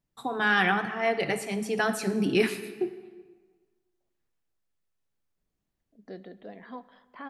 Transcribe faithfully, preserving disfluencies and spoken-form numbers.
后妈，然后他还给他前妻当情敌。对对对，然后他